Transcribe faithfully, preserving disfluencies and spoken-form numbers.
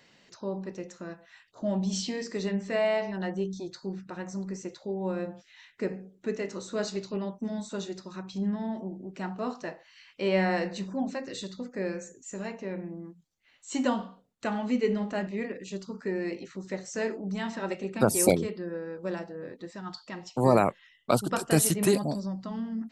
trop peut-être euh, trop ambitieux ce que j'aime faire. Il y en a des qui trouvent par exemple que c'est trop euh, que peut-être soit je vais trop lentement, soit je vais trop rapidement ou, ou qu'importe. Et euh, du coup en fait je trouve que c- c'est vrai que hum, si dans t'as envie d'être dans ta bulle, je trouve que il faut faire seul ou bien faire avec quelqu'un qui est Personne. ok de voilà de, de faire un truc un petit peu Voilà. Parce ou que tu as partager des cité, moments de temps en temps.